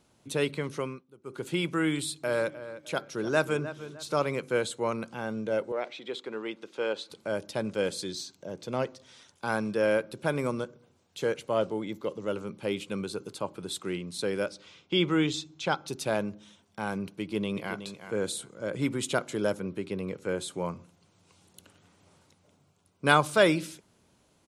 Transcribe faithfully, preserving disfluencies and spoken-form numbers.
Taken from the book of Hebrews, uh, uh, chapter eleven, starting at verse one, and uh, we're actually just going to read the first uh, ten verses uh, tonight, and uh, depending on the church Bible, you've got the relevant page numbers at the top of the screen. So that's Hebrews chapter ten, and beginning at, beginning at verse, uh, Hebrews chapter eleven, beginning at verse one. Now faith